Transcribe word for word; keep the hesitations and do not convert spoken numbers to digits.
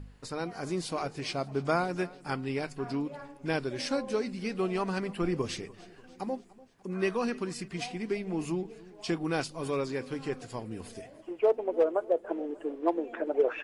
مثلا از این ساعت شب به بعد امنیت وجود نداره. شاید جای دیگه دنیا هم همینطوری باشه، اما نگاه پلیس پیشگیری به این موضوع چگونه است؟ آزار اذیت‌هایی که اتفاق میفته. ایجاد مزاحمت در تمام دنیا ممکنه باشه،